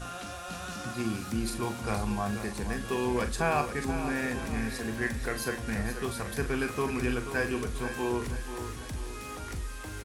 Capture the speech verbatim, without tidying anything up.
जी, बीस लोग का हम मान के चलें तो अच्छा आपके रूम में सेलिब्रेट कर सकते हैं। तो सबसे पहले तो मुझे लगता है जो बच्चों को